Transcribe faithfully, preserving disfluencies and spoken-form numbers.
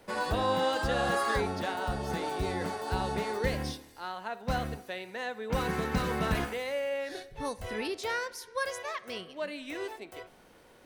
For just three jobs a year, I'll be rich. I'll have wealth and fame. Everyone will know my name. Pull three jobs? What does that mean? What do you think it